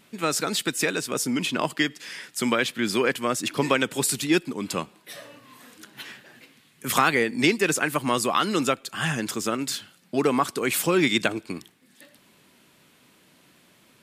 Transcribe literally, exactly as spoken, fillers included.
Was ganz Spezielles, was es in München auch gibt, zum Beispiel so etwas, ich komme bei einer Prostituierten unter. Frage, nehmt ihr das einfach mal so an und sagt, ah ja, interessant, oder macht ihr euch Folgegedanken?